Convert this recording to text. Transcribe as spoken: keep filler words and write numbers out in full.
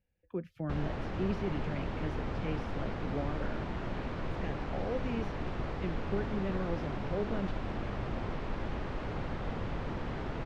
liquid form that's easy to drink because it tastes like water. It's got all these important minerals and a whole bunch